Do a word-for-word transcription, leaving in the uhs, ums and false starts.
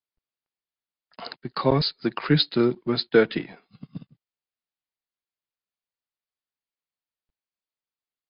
Because the crystal was dirty.